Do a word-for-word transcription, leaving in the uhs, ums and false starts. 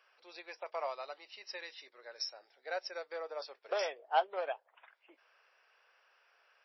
Tu usi questa parola, l'amicizia è reciproca, Alessandro. Grazie davvero della sorpresa. Bene, allora, sì.